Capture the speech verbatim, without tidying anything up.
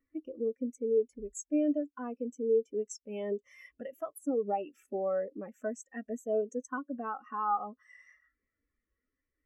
like it will continue to expand as I continue to expand, but it felt so right for my first episode to talk about how